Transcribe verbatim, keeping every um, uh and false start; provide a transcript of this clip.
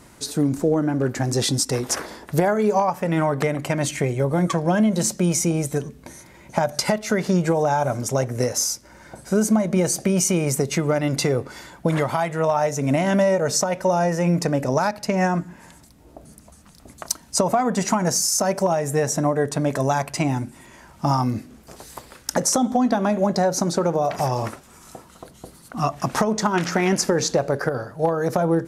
through four-membered transition states. Very often in organic chemistry, you're going to run into species that have tetrahedral atoms like this. So this might be a species that you run into when you're hydrolyzing an amide or cyclizing to make a lactam. So if I were just trying to cyclize this in order to make a lactam, um, at some point I might want to have some sort of a, a, a proton transfer step occur. Or if I were